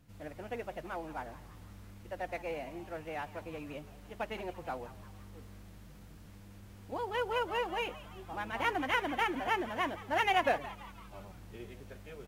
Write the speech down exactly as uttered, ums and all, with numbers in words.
Però que no s'havia passat mal una vegada. I t'ha tractat un tros d'aspa que hi havia. I es passessin a posar-ho. Ui, ui, ui, ui, ui! Madame, madame, madame, madame, madame, madame era per. I què cerqueu?